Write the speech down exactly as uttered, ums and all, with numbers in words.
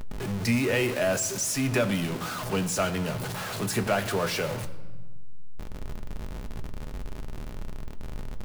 D A S C W when signing up. Let's get back to our show.